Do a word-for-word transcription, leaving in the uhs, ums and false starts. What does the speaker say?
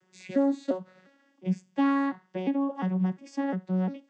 delicioso. Está pero aromatizada toda mi